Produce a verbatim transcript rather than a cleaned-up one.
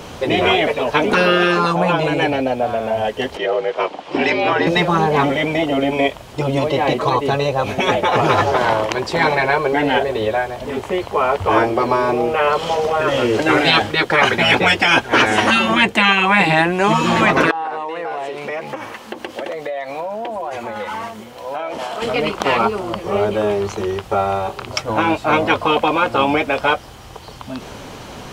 นี่นี่ทางตาเราไม่มีนั่นนั่นนั่นนั่นเขียวๆนะครับริมริมนี่พอแล้วครับริมนี่อยู่ริมนี่อยู่อยู่ติดติดขอบทางนี้ครับมันเชื่องนะนะมันไม่ไม่หนีแล้วนะอยู่ซีกขวาก่อนประมาณน้ำมองว่าเรียบเรียบข้างไปยังไม่เจอไม่เจอไม่เห็นโน้ไม่เจอไม่ไหวแดงแดงโอ้ไม่เห็นมันกระดิกหางอยู่แดงสีฟ้าห่างจากคอประมาณสองเมตรนะครับ